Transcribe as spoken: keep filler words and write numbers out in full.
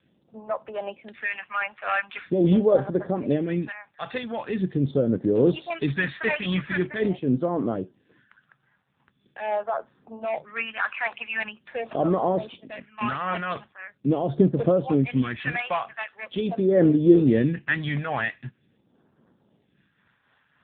not be any concern of mine, so I'm just... Well, you work for the company. I mean, I'll tell you what is a concern of yours, is they're sticking you for your pensions, aren't they? Uh, that's not really... I can't give you any personal I'm not information about my No, no. I'm not asking for personal information, but G P M, the union, and Unite...